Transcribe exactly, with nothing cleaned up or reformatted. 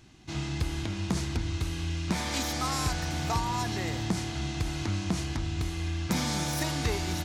Ich mag Wale. Die finde ich